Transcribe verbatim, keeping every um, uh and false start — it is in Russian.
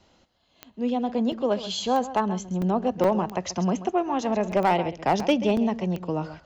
Ну, я на каникулах еще останусь немного дома, так что мы с тобой можем разговаривать каждый день на каникулах.